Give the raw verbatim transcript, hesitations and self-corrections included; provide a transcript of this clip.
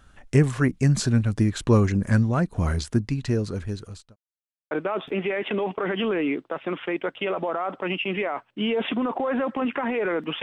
every incident of the explosion and likewise the details of his dados, enviar esse novo projeto de lei que está sendo feito aqui, elaborado para a gente enviar. E a segunda coisa é o plano de carreira do